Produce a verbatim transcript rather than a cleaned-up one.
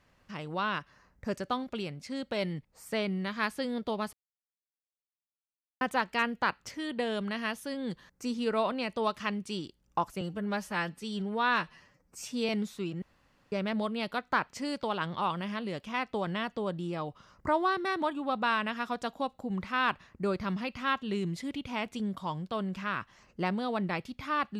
ไทยว่าเธอจะต้องเปลี่ยนชื่อเป็นเซนนะคะซึ่งตัวภาษามาจากการตัดชื่อเดิมนะคะซึ่งจิฮิโร่เนี่ยตัวคันจิออกเสียงเป็นภาษาจีนว่าเชียนซุนยายแม่มดเนี่ยก็ตัดชื่อตัวหลังออกนะคะเหลือแค่ตัวหน้าตัวเดียวเพราะว่าแม่มดยูบาบานะคะเขาจะควบคุมทาสโดยทำให้ทาสลืมชื่อที่แท้จริงของตนค่ะและเมื่อวันใดที่ทาส